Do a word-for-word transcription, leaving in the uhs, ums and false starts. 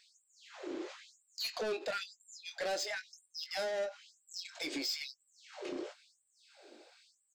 y contra la democracia artificial.